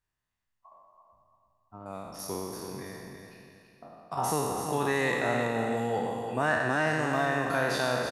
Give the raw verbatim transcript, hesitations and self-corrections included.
そうですね。あ、そう、ここで、あの、前前の前の会社